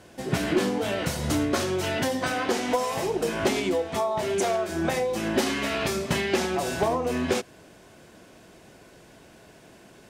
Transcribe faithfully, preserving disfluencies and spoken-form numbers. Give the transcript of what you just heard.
I wanna be